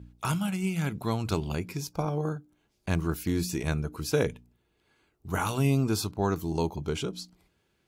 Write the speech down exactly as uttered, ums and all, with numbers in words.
Amari had grown to like his power and refused to end the crusade. Rallying the support of the local bishops,